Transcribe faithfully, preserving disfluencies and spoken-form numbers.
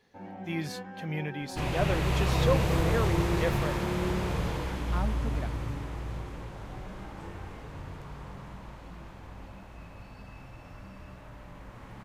these communities together, which is so very different. Autografo.